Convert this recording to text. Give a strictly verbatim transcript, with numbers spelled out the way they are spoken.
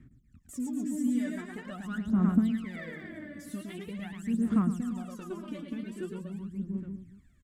Moi aussi, euh, vers quatorze ans trente-cinq, euh, sur impératif français, on va recevoir quelqu'un de ce robot.